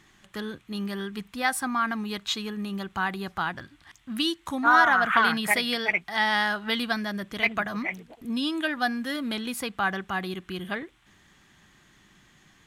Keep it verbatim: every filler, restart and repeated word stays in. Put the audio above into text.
நீங்கள் வித்தியாசமான முயற்சியில் நீங்கள் பாடிய பாடல் வி குமார் அவர்களின் இசையில் வெளிவந்த அந்த திரைப்படம். நீங்கள் வந்து மெல்லிசை பாடல் பாடியிருப்பீர்கள்.